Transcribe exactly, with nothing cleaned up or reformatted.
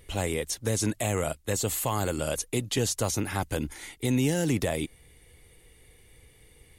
play it. There's an error. There's a file alert. It just doesn't happen. In the early days...